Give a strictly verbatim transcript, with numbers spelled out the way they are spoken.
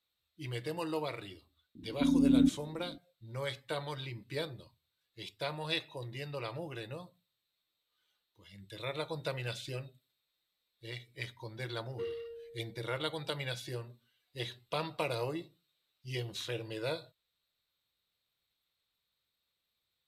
y metemos lo barrido debajo de la alfombra, no estamos limpiando, estamos escondiendo la mugre, ¿no? Pues enterrar la contaminación es esconder la mugre. Enterrar la contaminación es pan para hoy y enfermedad